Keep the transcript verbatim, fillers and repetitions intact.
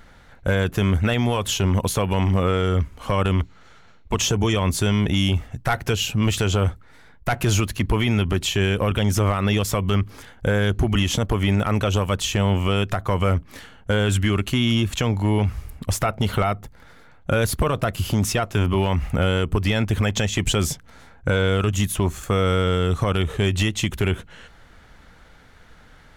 tym najmłodszym osobom chorym, potrzebującym i tak też myślę, że takie zrzutki powinny być organizowane i osoby publiczne powinny angażować się w takowe zbiórki i w ciągu ostatnich lat sporo takich inicjatyw było podjętych, najczęściej przez rodziców chorych dzieci, których